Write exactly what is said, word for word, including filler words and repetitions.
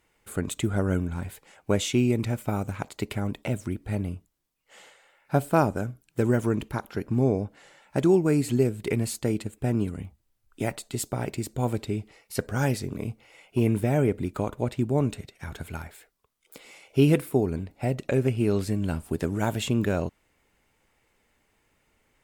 different to her own life, where she and her father had to count every penny. Her father, the Reverend Patrick Moore, had always lived in a state of penury, yet despite his poverty, surprisingly, he invariably got what he wanted out of life. He had fallen head over heels in love with a ravishing girl